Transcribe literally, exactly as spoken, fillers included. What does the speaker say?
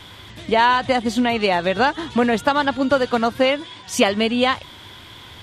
Ya te haces una idea, ¿verdad? Bueno, estaban a punto de conocer si Almería